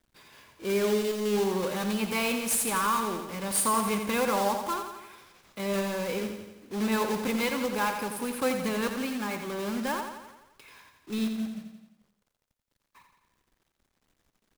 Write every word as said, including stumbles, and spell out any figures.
Eu, a minha ideia inicial era só vir para a Europa. Eu, o, meu, o primeiro lugar que eu fui foi Dublin, na Irlanda. E